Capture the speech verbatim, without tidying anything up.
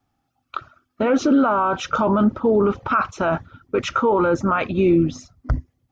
There is a large common pool of patter which callers might use.